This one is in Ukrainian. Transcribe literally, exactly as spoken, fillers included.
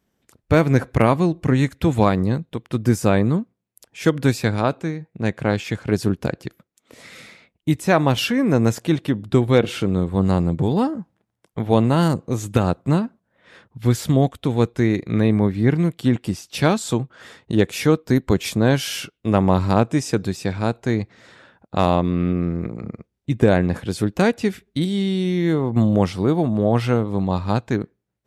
певних правил проєктування, тобто дизайну, щоб досягати найкращих результатів. І ця машина, наскільки б довершеною вона не була, вона здатна висмоктувати неймовірну кількість часу, якщо ти почнеш намагатися досягати ам, ідеальних результатів і, можливо, може вимагати